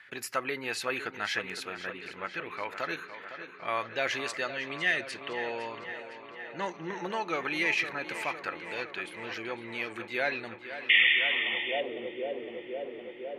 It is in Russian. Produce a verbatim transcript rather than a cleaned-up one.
представление своих отношений к своим родителям, во-первых. А во-вторых, даже если оно и меняется, то ну, много влияющих на это факторов. Да? То есть мы живем не в идеальном...